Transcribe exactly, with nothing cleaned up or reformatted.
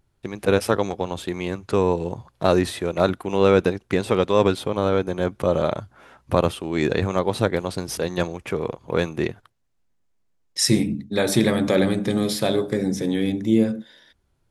Sí me interesa como conocimiento adicional que uno debe tener, pienso que toda persona debe tener para, para su vida. Y es una cosa que no se enseña mucho hoy en día. Sí, la, sí, lamentablemente no es algo que se enseña hoy en día.